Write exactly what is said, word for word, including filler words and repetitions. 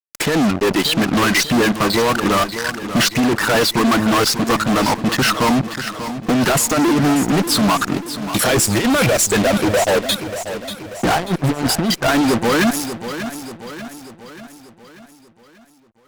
kennen, werde ich mit neuen Spielen versorgt oder im Spielekreis, wo immer die neuesten Sachen dann auf den Tisch kommen, um das dann eben mitzumachen. Die Frage ist, will man das denn dann überhaupt? Ja, einige wollen es nicht, einige wollen es.